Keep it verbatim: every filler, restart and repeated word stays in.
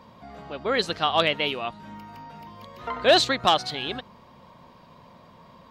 Wait, where is the car? Okay, there you are. Go to Street Pass team.